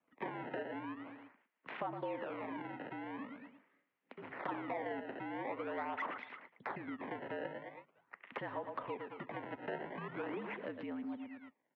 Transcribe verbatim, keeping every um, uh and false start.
Fumble. Fumble over the last to help cope with the relief of dealing with